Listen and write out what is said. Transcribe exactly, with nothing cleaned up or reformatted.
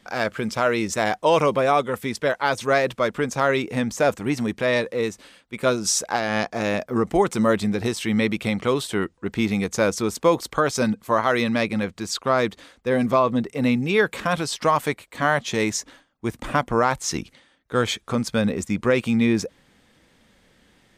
uh, Prince Harry's uh, autobiography, Spare, as read by Prince Harry himself. The reason we play it is because uh, uh, reports emerging that history maybe came close to repeating itself. So a spokesperson for Harry and Meghan have described their involvement in a near catastrophic car chase with paparazzi. Gersh Kuntzman is the breaking news